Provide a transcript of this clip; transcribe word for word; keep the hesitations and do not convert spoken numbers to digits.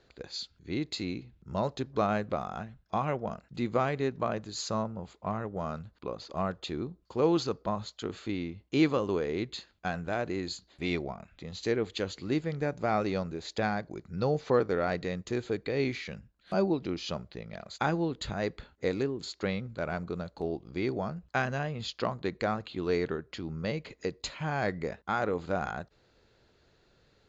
this. Vt multiplied by R one divided by the sum of R one plus R two, close apostrophe, evaluate, and that is V one. Instead of just leaving that value on the stack with no further identification, I will do something else. I will type a little string that I'm gonna call V one, and I instruct the calculator to make a tag out of that.